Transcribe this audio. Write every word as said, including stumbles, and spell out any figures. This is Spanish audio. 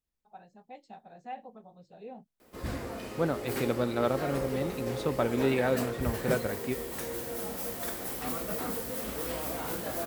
para esa fecha, para esa época cuando salió. Bueno, es que lo- la verdad para mí también, incluso para mí Lady Gaga no es una mujer atractiva.